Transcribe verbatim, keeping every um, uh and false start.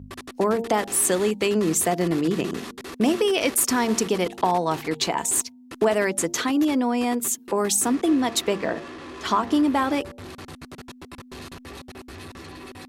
Or that silly thing you said in a meeting. Maybe it's time to get it all off your chest. Whether it's a tiny annoyance or something much bigger, talking about it